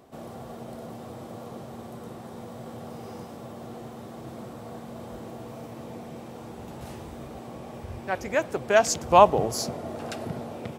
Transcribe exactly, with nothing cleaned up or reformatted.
Now, to get the best bubbles,